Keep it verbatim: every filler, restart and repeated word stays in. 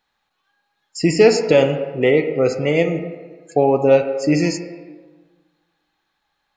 Caesarstone Lake was named for the Caesars.